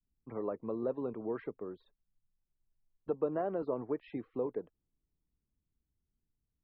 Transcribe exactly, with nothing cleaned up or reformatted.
her like malevolent worshippers. The bananas on which she floated